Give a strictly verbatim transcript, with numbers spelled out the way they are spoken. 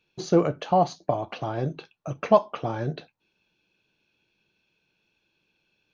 also a taskbar client, a clock client,